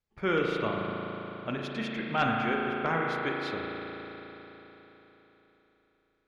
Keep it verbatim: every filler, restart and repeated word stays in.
Purstone, and its district manager is Barry Spitzer.